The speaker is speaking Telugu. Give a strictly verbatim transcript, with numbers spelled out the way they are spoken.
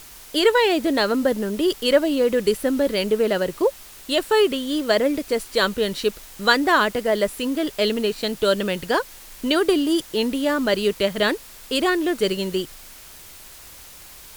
ఇరవై ఐదు నవంబర్ నుండి ఇరవై ఏడు డిసెంబర్ రెండువేల వరకు, ఎఫ్ఐడిఈ వరల్డ్ చెస్ ఛాంపియన్షిప్ వంద ఆటగాళ్ల సింగిల్ ఎలిమినేషన్ టోర్నమెంట్గా న్యూఢిల్లీ, ఇండియా మరియు టెహ్రాన్, ఇరాన్లో జరిగింది.